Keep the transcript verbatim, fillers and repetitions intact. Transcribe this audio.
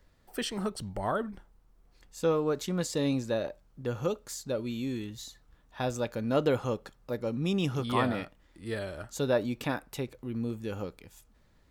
fishing hooks barbed? So what Chima's saying is that the hooks that we use has like another hook, like a mini hook yeah, on it. Yeah. So that you can't take remove the hook if